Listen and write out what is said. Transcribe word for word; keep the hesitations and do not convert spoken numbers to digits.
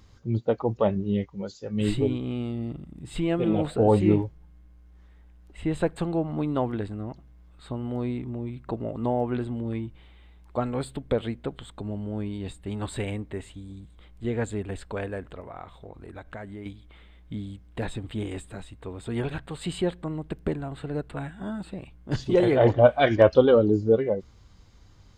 como esta compañía, como este amigo, el, Sí, sí, a mí el me gusta, sí, apoyo. sí, exacto, son como muy nobles, ¿no? Son muy, muy como nobles, muy... Cuando es tu perrito, pues como muy, este, inocentes y llegas de la escuela, del trabajo, de la calle y, y te hacen fiestas y todo eso. Y el gato, sí, cierto, no te pela, o sea, el gato, ah, sí, Sí, ya al, al llegó. ga- al gato le vales verga.